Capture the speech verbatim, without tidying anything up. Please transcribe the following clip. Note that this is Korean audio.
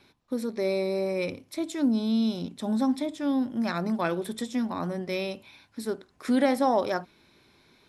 그래서 내 체중이 정상 체중이 아닌 거 알고 저체중인 거 아는데 그래서 그래서 약